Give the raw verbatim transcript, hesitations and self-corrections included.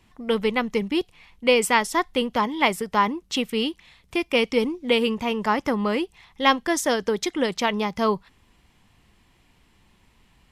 đối với năm tuyến buýt để rà soát tính toán lại dự toán, chi phí, thiết kế tuyến để hình thành gói thầu mới, làm cơ sở tổ chức lựa chọn nhà thầu.